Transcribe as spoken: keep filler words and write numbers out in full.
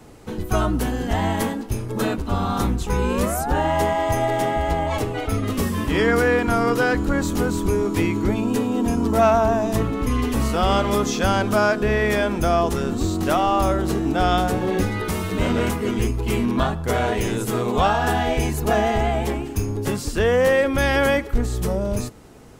From the land where palm trees sway. Here we know that Christmas will be green and bright. The sun will shine by day and all the stars at night. Mele Kalikimaka is a wise way to say Merry Christmas.